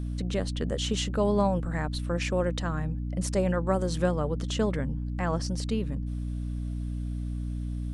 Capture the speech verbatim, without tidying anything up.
suggested that she should go alone perhaps for a shorter time and stay in her brother's villa with the children, Alice and Stephen.